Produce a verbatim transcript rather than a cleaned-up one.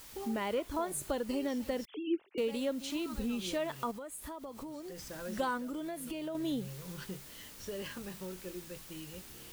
Marathon स्पर्धेनंतरची स्टेडियमची भीषण अवस्था बघून गांगरूनच गेलो मी.